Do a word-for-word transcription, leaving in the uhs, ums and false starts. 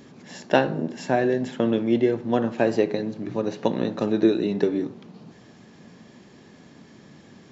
stunned silence from the media for more than five seconds before the spokesman concluded the interview